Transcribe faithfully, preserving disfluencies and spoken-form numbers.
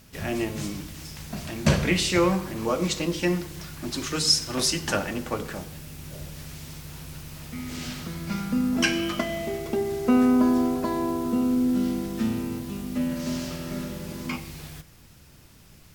Einen, ein Capriccio, ein Morgenständchen und zum Schluss Rosita, eine Polka.